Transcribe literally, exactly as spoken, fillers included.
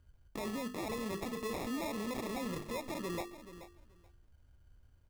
கையும் காலையும் விட்டுக்கிட்டு சின்ன நிமிஷம் இவர் கேட்கறதில்லை.